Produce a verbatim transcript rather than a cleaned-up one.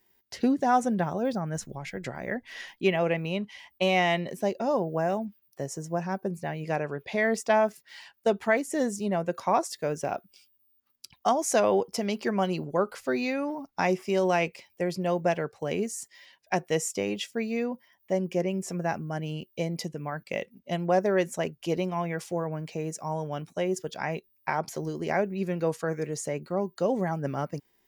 two thousand dollars on this washer dryer. You know what I mean? And it's like, oh, well, this is what happens now. You got to repair stuff. The prices, you know, the cost goes up. Also, to make your money work for you, I feel like there's no better place at this stage for you than getting some of that money into the market. And whether it's like getting all your four oh one k's all in one place, which I absolutely, I would even go further to say, girl, go round them up and